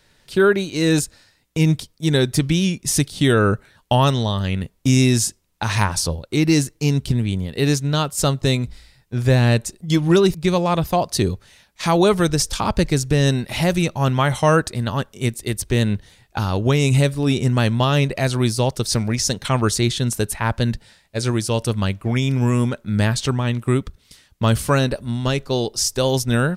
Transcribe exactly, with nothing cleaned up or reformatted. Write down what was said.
Security is in, you know, to be secure online is a hassle. It is inconvenient. It is not something that you really give a lot of thought to. However, this topic has been heavy on my heart, and it's it's been uh, weighing heavily in my mind as a result of some recent conversations that's happened as a result of my Green Room Mastermind group. My friend Michael Stelzner